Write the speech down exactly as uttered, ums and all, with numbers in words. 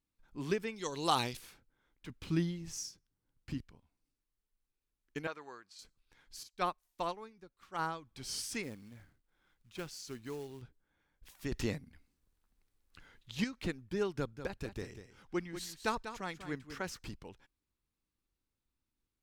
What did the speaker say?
living your life to please people. In other words, stop following the crowd to sin just so you'll fit in. You can build a better day when you stop trying to impress people